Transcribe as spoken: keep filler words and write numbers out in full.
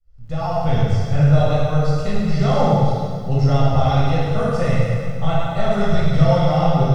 Dolphins, N F L Network's Kim Jones will drop by and get her take on everything going on with